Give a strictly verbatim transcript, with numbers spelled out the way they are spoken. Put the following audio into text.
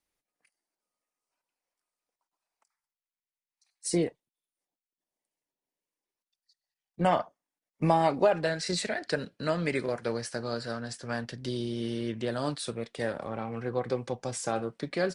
Sì. No, ma guarda, sinceramente n- non mi ricordo questa cosa, onestamente, di, di Alonso perché ora ho un ricordo un po' passato. Più che altro